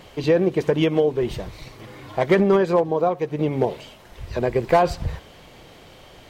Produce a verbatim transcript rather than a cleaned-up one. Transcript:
gent i que estaria molt deixat. Aquest no és el model que tenim molts. En aquest cas